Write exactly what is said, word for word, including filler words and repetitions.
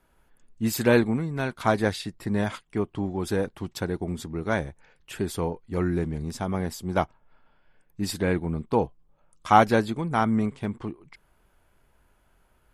이스라엘군은 이날 가자시티 내 학교 두 곳에 두 차례 공습을 가해 최소 열네 명이 사망했습니다. 이스라엘군은 또 가자지구 난민 캠프